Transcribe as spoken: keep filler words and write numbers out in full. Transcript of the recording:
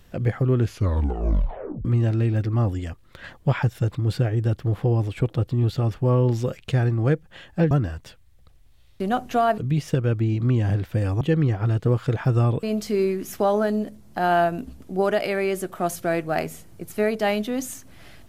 بحلول الثلج من الليلة الماضية. وحثت مساعدة مفوض شرطة نيو ساوث ويلز كارين ويب البنات بسبب مياه الفيضان الجميع على توخي الحذر into swollen um, water areas across roadways. It's very dangerous.